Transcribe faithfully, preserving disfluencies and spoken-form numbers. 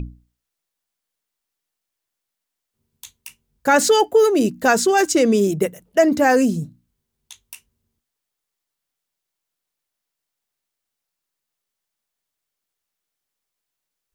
Kasuwar Kurmi kasuwa ce mai daɗaɗɗen tarihi.